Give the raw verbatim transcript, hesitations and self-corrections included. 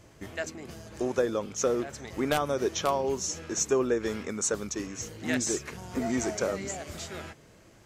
That's me. All day long. So That's me. we now know that Charles is still living in the seventies. Yes. Music, in music terms. Yeah, yeah, for sure.